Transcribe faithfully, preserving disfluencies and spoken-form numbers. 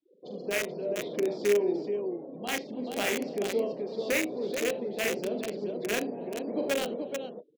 uns dez anos, cresceu mais que muitos países, cresceu cem por cento em dez anos, muito grande, recuperando, recuperando.